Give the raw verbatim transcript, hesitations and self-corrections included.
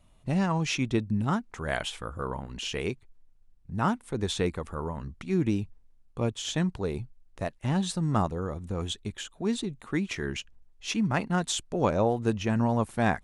Now she did not dress for her own sake, not for the sake of her own beauty, but simply that as the mother of those exquisite creatures she might not spoil the general effect.